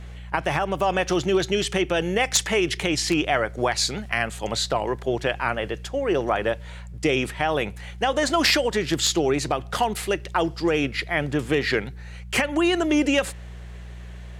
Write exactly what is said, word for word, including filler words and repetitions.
At the helm of our Metro's newest newspaper, Next Page K C, Eric Wesson, and former Star reporter and editorial writer Dave Helling. Now, there's no shortage of stories about conflict, outrage, and division. Can we in the media